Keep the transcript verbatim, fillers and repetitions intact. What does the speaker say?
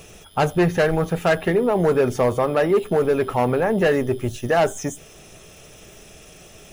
از بهترین متفکرین و مدل سازان و یک مدل کاملا جدید پیچیده از سیستم